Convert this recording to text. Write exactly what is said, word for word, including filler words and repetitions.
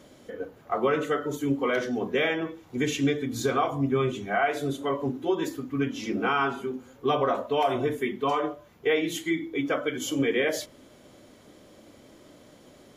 Agora a gente vai construir um colégio moderno, investimento de dezenove milhões de reais, uma escola com toda a estrutura de ginásio, laboratório, refeitório. É isso que Itaperiçu merece.